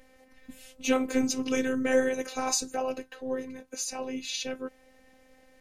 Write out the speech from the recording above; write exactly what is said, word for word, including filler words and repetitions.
Junkins would later marry the class valedictorian Thessaly Shevard.